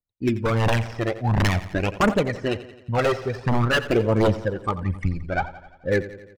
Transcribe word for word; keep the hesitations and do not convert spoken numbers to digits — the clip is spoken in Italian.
il voler essere un rapper. A parte che se volessi essere un rapper vorrei essere Fabri Fibra. Eh,